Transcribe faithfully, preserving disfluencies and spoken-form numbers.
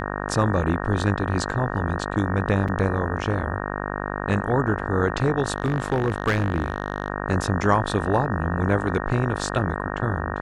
Somebody presented his compliments to Madame de la Rougère, and ordered her a tablespoonful of brandy, and some drops of laudanum whenever the pain of stomach returned.